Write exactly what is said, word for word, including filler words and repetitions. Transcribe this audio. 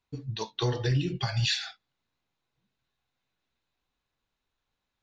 doctor Delio Paniza.